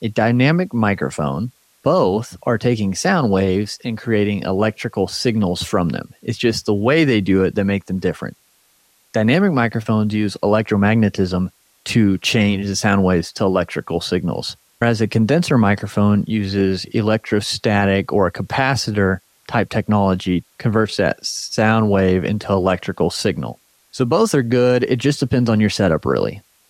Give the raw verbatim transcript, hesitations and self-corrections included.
a dynamic microphone. Both are taking sound waves and creating electrical signals from them. It's just the way they do it that make them different. Dynamic microphones use electromagnetism to change the sound waves to electrical signals, whereas a condenser microphone uses electrostatic or capacitor type technology, converts that sound wave into electrical signal. So both are good. It just depends on your setup, really.